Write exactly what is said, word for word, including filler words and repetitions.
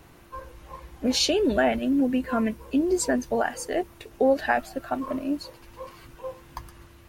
Machine learning will become an indispensable asset to all types of companies.